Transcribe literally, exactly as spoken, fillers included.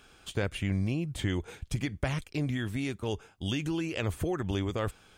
steps you need to to get back into your vehicle legally and affordably with our